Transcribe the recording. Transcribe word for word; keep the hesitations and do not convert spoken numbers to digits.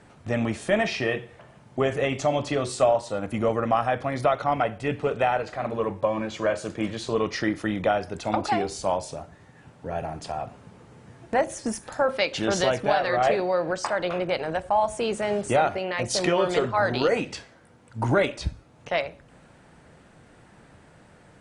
Then we finish it with a tomatillo salsa. And if you go over to my high plains dot com, I did put that as kind of a little bonus recipe, just a little treat for you guys, the tomatillo okay. salsa right on top. This is perfect just for this like weather, that, right? too, where we're starting to get into the fall season, yeah. something nice and, and warm and hearty. Great. Great. Okay.